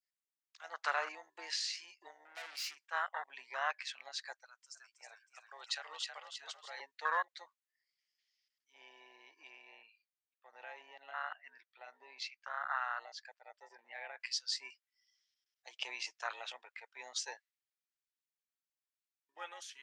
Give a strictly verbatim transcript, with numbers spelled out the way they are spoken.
Anotar ahí un visi- una visita obligada que son las cataratas del Niágara. Aprovechar los partidos por ahí en Toronto y, y poner ahí en, la, en el plan de visita a las cataratas del Niágara, que es así, hay que visitarlas, hombre. ¿Qué opina usted? Bueno, sí,